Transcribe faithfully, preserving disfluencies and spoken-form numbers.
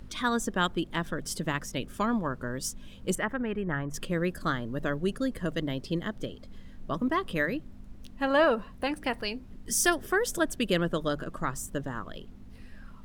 tell us about the efforts to vaccinate farm workers is F M eighty-nine's Carrie Klein with our weekly COVID nineteen update. Welcome back, Carrie. Hello. Thanks, Kathleen. So first, let's begin with a look across the valley.